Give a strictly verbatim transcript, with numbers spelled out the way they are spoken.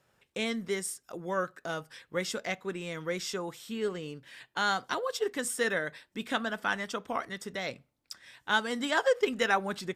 in this work of racial equity and racial healing, um, I want you to consider becoming a financial partner today. Um, and the other thing that I want you to